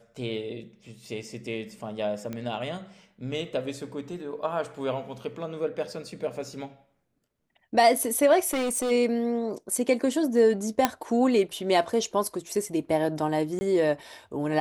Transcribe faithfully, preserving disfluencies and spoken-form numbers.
t'es- tu- c'est- c'était, enfin, il y a- ça menait à rien, mais tu avais ce côté de ah, je pouvais rencontrer plein de nouvelles personnes super facilement. Bah, c'est c'est vrai que c'est c'est hum, c'est quelque chose de d'hyper cool et puis mais après je pense que tu sais c'est des périodes dans la vie euh, où on a